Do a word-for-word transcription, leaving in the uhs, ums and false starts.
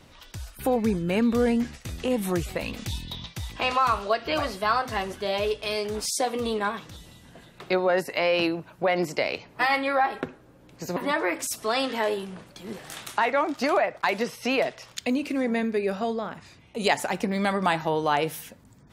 for remembering everything. Hey Mom, what day was Valentine's Day in seventy-nine? It was a Wednesday. And you're right. I've never explained how you do that. I don't do it. I just see it. And you can remember your whole life? Yes, I can remember my whole life.